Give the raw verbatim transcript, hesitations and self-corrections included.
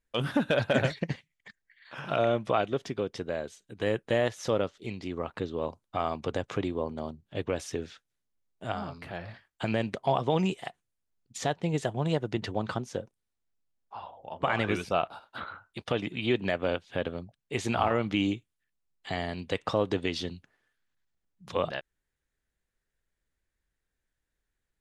Um, but I'd love to go to theirs. They're they're sort of indie rock as well, um, but they're pretty well known, aggressive. Oh, Um, okay. and then oh, I've only sad thing is I've only ever been to one concert, Oh, oh, but and what? it Who was was that? you probably you'd never have heard of them. It's an R Oh, and B, and they're called Division. But no.